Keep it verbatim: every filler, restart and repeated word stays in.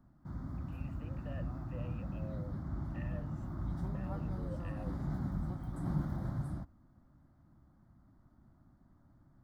Do you think that they are as valuable as